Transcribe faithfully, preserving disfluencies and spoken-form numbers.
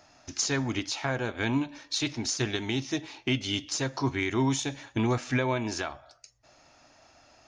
d ttawil yettḥaraben si temselmit i d-yettakk ubirus n wafella n wanza.